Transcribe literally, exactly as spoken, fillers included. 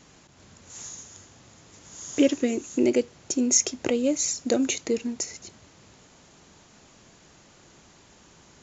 первый нагатинский проезд дом четырнадцать